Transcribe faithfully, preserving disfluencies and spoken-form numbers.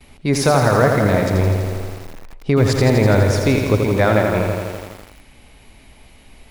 You saw her recognize me. He was standing on his feet looking down at me.